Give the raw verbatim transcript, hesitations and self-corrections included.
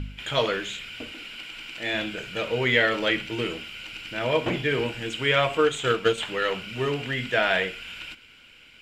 colors and the O E R light blue. Now what we do is we offer a service where we'll re-dye